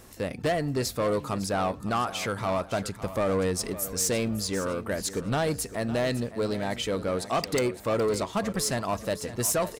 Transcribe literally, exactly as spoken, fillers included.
thing. Then this photo comes out, not sure how authentic the photo is. It's the same, zero regrets, good night. And then Willie Mac Show goes, update, photo is one hundred percent authentic. The self